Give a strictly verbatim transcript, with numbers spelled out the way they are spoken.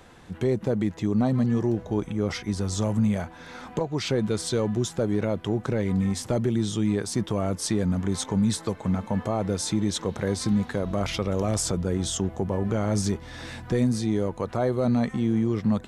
Peta biti u najmanju ruku još izazovnija. Pokušaj da se obustavi rat u Ukrajini i stabilizuje situacije na Bliskom istoku nakon pada sirijskog predsjednika Bašara el-Asada i sukoba u Gazi, tenzije oko Tajvana i u južnog